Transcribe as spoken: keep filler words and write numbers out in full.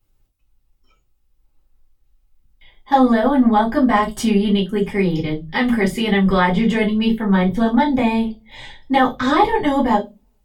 Hello and welcome back to Uniquely Created. I'm Chrissy and I'm glad you're joining me for Mindflow Monday. Now, I don't know about